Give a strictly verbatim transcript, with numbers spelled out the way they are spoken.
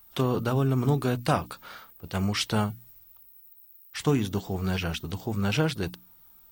то довольно многое так, потому что что есть духовная жажда? Духовная жажда — это